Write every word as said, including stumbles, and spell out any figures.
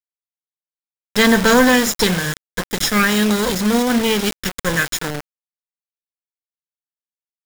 Denebola is dimmer, but the triangle is more nearly equilateral.